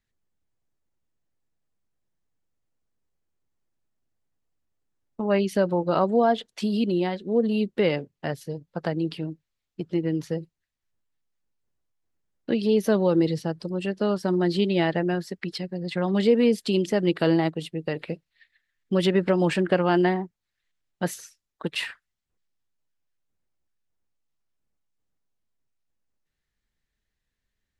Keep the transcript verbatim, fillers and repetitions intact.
तो वही सब होगा। अब वो आज थी ही नहीं, आज वो लीव पे है, ऐसे पता नहीं क्यों इतने दिन से। तो यही सब हुआ मेरे साथ, तो मुझे तो समझ ही नहीं आ रहा है मैं उससे पीछा कैसे छुड़ाऊं। मुझे भी इस टीम से अब निकलना है कुछ भी करके, मुझे भी प्रमोशन करवाना है बस। कुछ